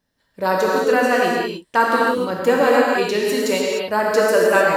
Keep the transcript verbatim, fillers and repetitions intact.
राजपुत्रा जाली तातूंत मध्य भारत एजन्सीचें राज्य चलतालें.